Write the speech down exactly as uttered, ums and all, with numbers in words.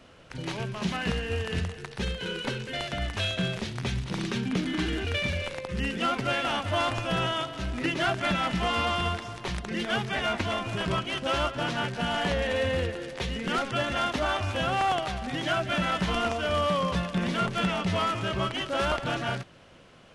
Oh mama eh. L'union fait la force, l'union fait la force, l'union fait la force, c'est bon qui toque Kanaka eh. L'union fait la force, oh, l'union fait la force, oh, l'union fait la force, c'est bon qui toque Kanaka.